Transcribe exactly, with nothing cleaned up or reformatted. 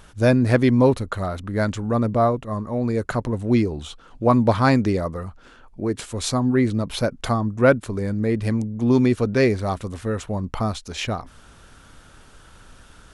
Then heavy motor cars began to run about on only a couple of wheels, one behind the other, which for some reason upset Tom dreadfully and made him gloomy for days after the first one passed the shop.